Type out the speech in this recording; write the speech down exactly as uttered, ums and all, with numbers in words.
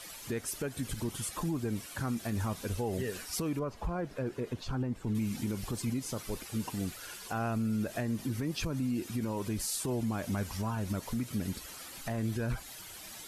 they expect you to go to school, then come and help at home. Yes. So it was quite a, a challenge for me, you know, because you need support from crew. Um, and eventually, you know, they saw my, my drive, my commitment. And uh,